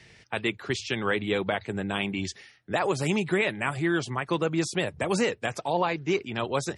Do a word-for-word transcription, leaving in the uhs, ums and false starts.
I did Christian radio back in the nineties. That was Amy Grant. Now here's Michael W. Smith. That was it. That's all I did. You know, it wasn't,